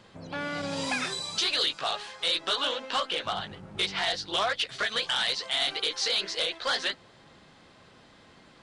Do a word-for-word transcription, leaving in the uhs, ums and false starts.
Jigglypuff, a balloon Pokemon. It has large, friendly eyes, and it sings a pleasant